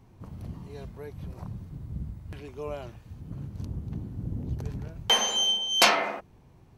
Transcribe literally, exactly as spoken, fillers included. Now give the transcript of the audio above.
You gotta brake to usually go around. Spin around.